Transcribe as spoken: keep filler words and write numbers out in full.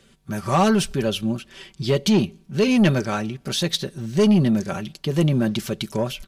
μεγάλους πειρασμούς, γιατί δεν είναι μεγάλη, προσέξτε, δεν είναι μεγάλη και δεν είμαι αντιφατικός,